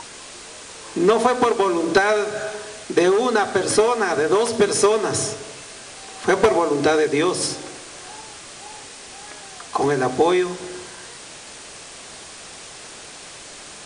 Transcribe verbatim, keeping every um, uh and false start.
No fue por voluntad de una persona, de dos personas, fue por voluntad de Dios, con el apoyo